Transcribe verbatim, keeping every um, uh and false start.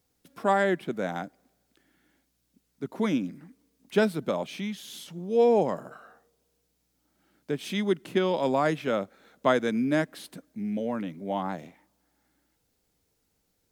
prior to that, the queen, Jezebel, she swore that she would kill Elijah by the next morning. Why?